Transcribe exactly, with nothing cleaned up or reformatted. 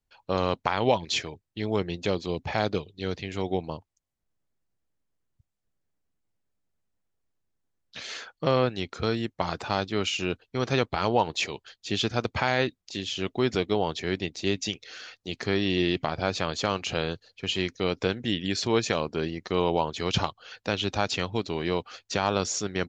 呃，板网球，英文名叫做 paddle，你有听说过吗？呃，你可以把它就是因为它叫板网球，其实它的拍其实规则跟网球有点接近，你可以把它想象成就是一个等比例缩小的一个网球场，但是它前后左右加了四面